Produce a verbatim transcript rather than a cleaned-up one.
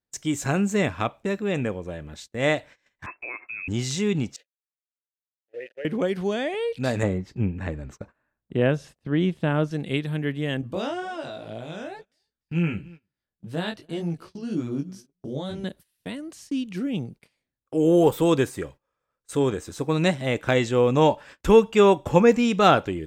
月さんぜんはっぴゃくえんでございまして、にじゅうにち。Wait, wait, wait. ない、ない、うん、はい、なんですか。Yes, three thousand eight hundred yen, but うん。that includes one fancy drink. おー、そうですよ。そうですよ。そこのね、えー、会場の東京コメディバーという